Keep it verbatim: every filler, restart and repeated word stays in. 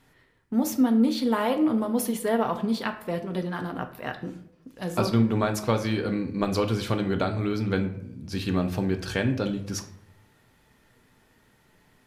muss man nicht leiden und man muss sich selber auch nicht abwerten oder den anderen abwerten. Also, also du, du meinst quasi, ähm, man sollte sich von dem Gedanken lösen, wenn sich jemand von mir trennt, dann liegt es